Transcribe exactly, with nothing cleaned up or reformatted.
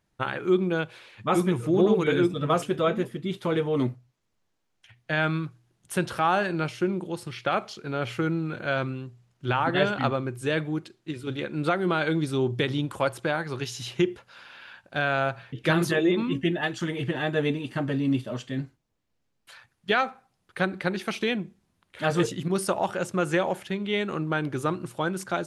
Na, irgendeine, Was, irgendeine Wohnung oder, würdest, oder was bedeutet für dich tolle Wohnung? Ähm, zentral in einer schönen großen Stadt, in einer schönen ähm, Zum Lage, Beispiel. aber mit sehr gut isolierten, sagen wir mal irgendwie so Berlin-Kreuzberg, so richtig hip. Äh, Ich kann ganz Berlin, ich oben, bin, Entschuldigung, ich bin einer der wenigen, ich kann Berlin nicht ausstehen. ja, kann, kann ich verstehen. Also, Ich, ich musste auch erstmal sehr oft hingehen und meinen gesamten Freundeskreis